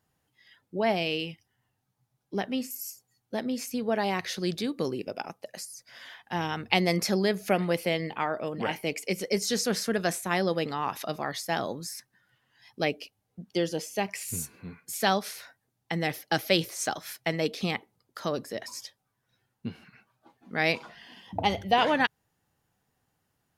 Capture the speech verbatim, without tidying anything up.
way, let me let me see what I actually do believe about this. Um, and then to live from within our own right. ethics, it's it's just a sort of a siloing off of ourselves. Like there's a sex mm-hmm. self and there's a faith self, and they can't coexist. Mm-hmm. Right. And that one,